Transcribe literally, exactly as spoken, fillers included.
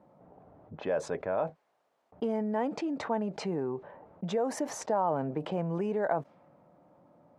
Jessica? In nineteen twenty-two, Joseph Stalin became leader of